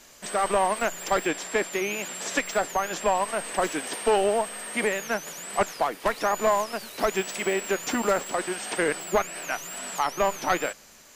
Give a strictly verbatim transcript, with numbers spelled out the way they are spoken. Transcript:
Stab long, tightens fifty, six left minus long, tightens four, give in, and five right stab long, tightens give in to two left, tightens turn one, half long, tighten.